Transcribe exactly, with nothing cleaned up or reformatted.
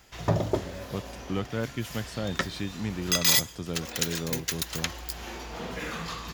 Ott Leclerc is, meg Sainz is így mindig lemaradt az előtt lévő autótól.